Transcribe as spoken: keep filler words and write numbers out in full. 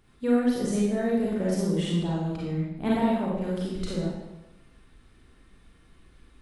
Yours is a very good resolution, Dolly dear, and I hope you'll keep to it.